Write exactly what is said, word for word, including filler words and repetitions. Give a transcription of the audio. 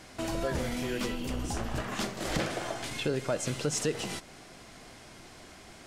It's really quite simplistic.